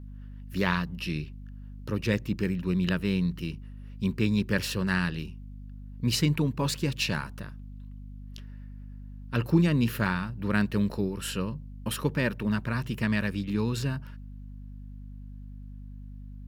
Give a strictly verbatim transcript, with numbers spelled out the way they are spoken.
viaggi, progetti per il duemilaventi, impegni personali. Mi sento un po' schiacciata. Alcuni anni fa, durante un corso, ho scoperto una pratica meravigliosa